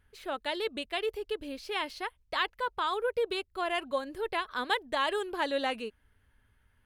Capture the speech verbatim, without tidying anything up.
সকালে বেকারি থেকে ভেসে আসা টাটকা পাউরুটি বেক করার গন্ধটা আমার দারুণ ভালো লাগে।